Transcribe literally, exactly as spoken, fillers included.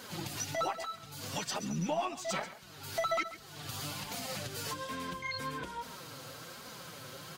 What? What a monster!